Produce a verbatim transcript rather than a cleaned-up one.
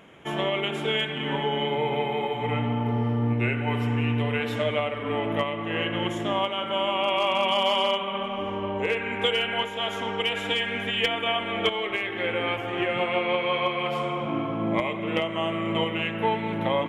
Al Señor demos vítores a la roca que nos salva. Entremos a su presencia dándole gracias, aclamándole con cantos.